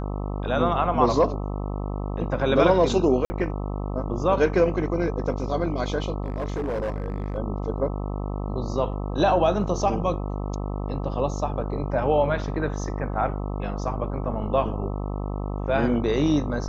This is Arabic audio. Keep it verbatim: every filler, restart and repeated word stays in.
لا انا انا ما اعرفوش. بالظبط. انت خلي ده اللي انا بالك اقصده. ال... وغير كده غير بالظبط. كده ممكن يكون انت بتتعامل مع شاشه انت ما تعرفش ايه اللي وراها، يعني فاهم الفكره؟ بالظبط. لا وبعدين انت مم. صاحبك، انت خلاص صاحبك، انت هو ماشي كده في السكه، انت عارف يعني صاحبك انت من ظهره، فاهم، مم. بعيد ما